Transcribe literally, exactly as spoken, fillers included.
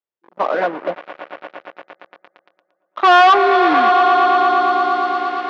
Họ là một cái không!